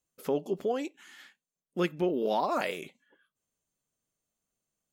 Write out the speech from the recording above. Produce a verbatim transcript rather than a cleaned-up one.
focal point. Like, but why?